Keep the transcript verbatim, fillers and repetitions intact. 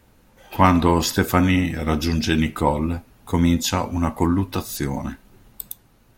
Quando Stephanie raggiunge Nicole, comincia una colluttazione.